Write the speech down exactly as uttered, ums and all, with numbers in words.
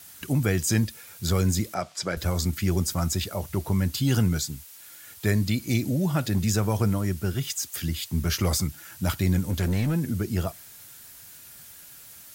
Umwelt sind, sollen sie ab zweitausendvierundzwanzig auch dokumentieren müssen. Denn die E U hat in dieser Woche neue Berichtspflichten beschlossen, nach denen Unternehmen über ihre